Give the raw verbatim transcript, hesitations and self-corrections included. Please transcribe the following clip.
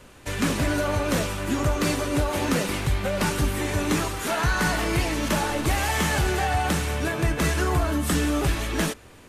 You've been lonely, you don't even know me, but I can feel you crying. Diana, let me be the one to lift